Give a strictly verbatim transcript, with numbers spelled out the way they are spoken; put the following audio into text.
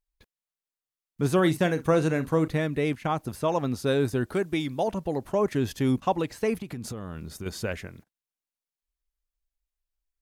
Missouri Senate President Pro Tem Dave Schatz of Sullivan says there could be multiple approaches to public safety concerns this session.